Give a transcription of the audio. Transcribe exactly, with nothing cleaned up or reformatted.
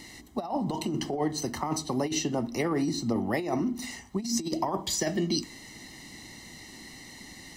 Well, looking towards the constellation of Aries, the Ram, we see A R P seventy